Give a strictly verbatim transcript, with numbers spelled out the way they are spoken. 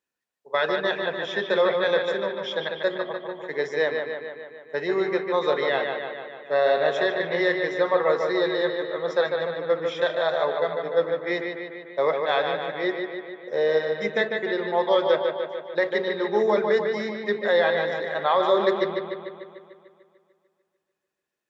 وبعدين احنا في الشتاء لو احنا لابسينهم مش هنحتاج نحطهم في جزامه، فدي وجهه نظري يعني. فانا شايف ان هي الجزامه الرئيسيه اللي هي بتبقى مثلا جنب باب الشقه او جنب باب البيت لو احنا قاعدين في بيت، آه دي تكفي للموضوع ده. لكن اللي جوه البيت دي بتبقى يعني انا عاوز اقول لك ان